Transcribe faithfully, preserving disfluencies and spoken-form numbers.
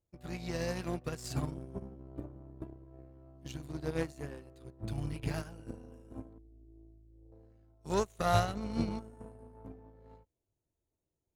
Prière en passant, je voudrais être ton égal. Ô femme,